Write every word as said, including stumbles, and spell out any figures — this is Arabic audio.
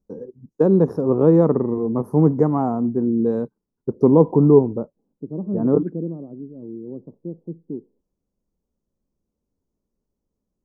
ده اللي خ- غير مفهوم الجامعة عند ال- الطلاب كلهم بقى. بصراحة أنا يعني يقول بحب لك كريم عبد العزيز أوي، هو شخصية تحسه